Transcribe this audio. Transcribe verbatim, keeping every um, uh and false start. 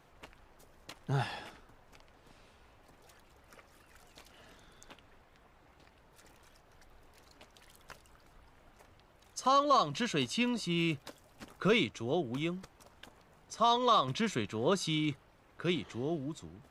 沧浪之水清兮，可以濯无缨；沧浪之水浊兮，可以濯无足。